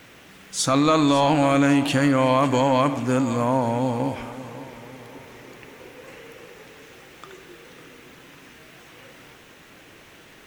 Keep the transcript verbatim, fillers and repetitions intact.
صلى الله عليك يا أبا عبد الله